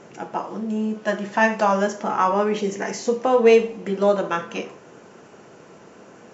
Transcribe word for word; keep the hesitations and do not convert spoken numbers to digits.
about only thirty five dollars per hour, which is like super way below the market.